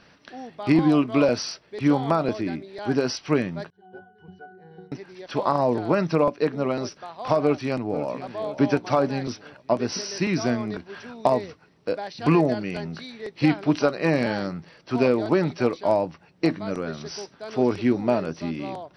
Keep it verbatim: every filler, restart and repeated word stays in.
He will bless humanity with a spring to our winter of ignorance, poverty and war, with the tidings of a season of uh, blooming. He puts an end to the winter of ignorance for humanity.